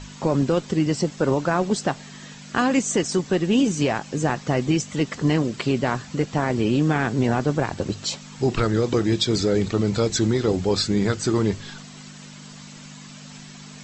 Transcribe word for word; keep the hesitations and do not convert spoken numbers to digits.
kom do trideset prvog avgusta, ali se supervizija za taj distrikt ne ukida. Detalje ima Milad Obradović. Upravni odbor Vijeća za implementaciju mira u Bosni i Hercegovini